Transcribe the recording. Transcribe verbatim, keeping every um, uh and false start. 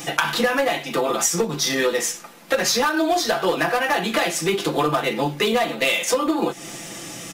諦めないっていうところがすごく重要です。ただ市販の模試だとなかなか理解すべきところまで載っていないので、その部分を